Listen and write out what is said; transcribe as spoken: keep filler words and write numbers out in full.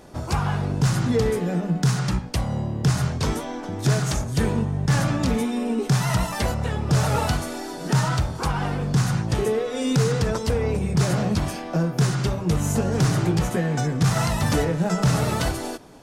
Yeah, just you and me. Hey, yeah, baby, a victim of circumstance. Yeah.